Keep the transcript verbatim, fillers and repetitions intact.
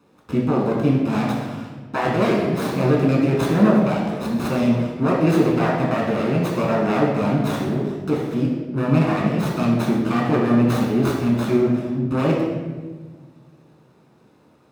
People looking at barbarians and looking at the external factors and saying, what is it about the barbarians that allowed them to defeat Roman armies and to conquer Roman cities and to break